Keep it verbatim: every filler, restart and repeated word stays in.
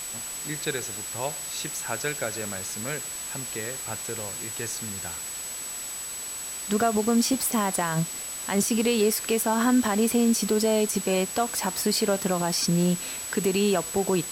일 절에서부터 십사 절까지의 말씀을 함께 받들어 읽겠습니다. 누가복음 십사 장. 안식일에 예수께서 한 바리새인 지도자의 집에 떡 잡수시러 들어가시니 그들이 엿보고 있다.